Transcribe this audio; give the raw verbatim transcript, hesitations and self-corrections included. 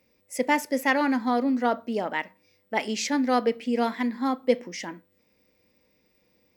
سپس پسران هارون را بیاور و ایشان را به پیراهنها بپوشان.